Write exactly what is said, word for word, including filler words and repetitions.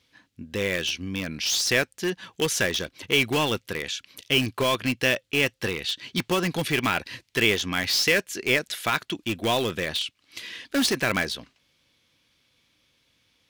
dez menos sete, ou seja, é igual a três. A incógnita é três. E podem confirmar, três mais sete é, de facto, igual a dez. Vamos tentar mais um.